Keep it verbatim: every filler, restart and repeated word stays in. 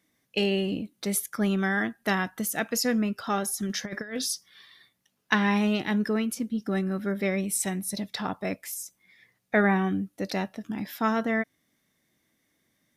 a disclaimer that this episode may cause some triggers. I am going to be going over very sensitive topics around the death of my father.